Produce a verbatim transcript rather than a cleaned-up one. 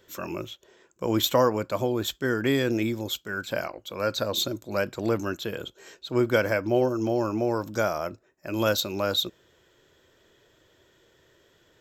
from us. But we start with the Holy Spirit in, the evil spirits out. So that's how simple that deliverance is. So we've got to have more and more and more of God and less and less.